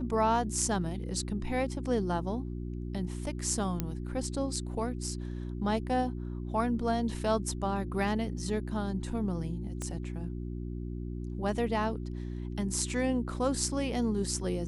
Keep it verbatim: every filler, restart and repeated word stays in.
The broad summit is comparatively level and thick sown with crystals, quartz, mica, hornblende, feldspar, granite, zircon, tourmaline, et cetera. Weathered out and strewn closely and loosely as